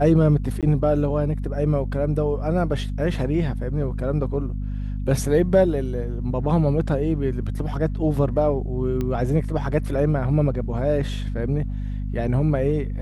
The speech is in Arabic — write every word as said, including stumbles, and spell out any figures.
قايمه متفقين بقى اللي هو هنكتب قايمه والكلام ده، وانا بش- انا شاريها فاهمني والكلام ده كله. بس لقيت بقى ال- ال- باباها ومامتها ايه بي- بيطلبوا حاجات اوفر بقى، و- وعايزين يكتبوا حاجات في القايمه هم ما جابوهاش فاهمني. يعني هم ايه